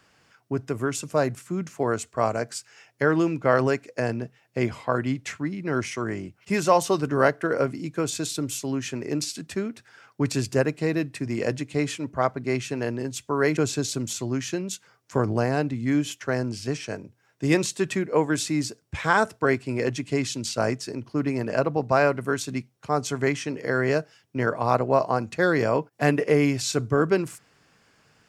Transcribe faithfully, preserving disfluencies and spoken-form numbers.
With diversified food forest products, heirloom garlic, and a hardy tree nursery. He is also the director of Ecosystem Solution Institute, which is dedicated to the education, propagation, and inspiration of ecosystem solutions for land use transition. The Institute oversees path-breaking education sites, including an edible biodiversity conservation area near Ottawa, Ontario, and a suburban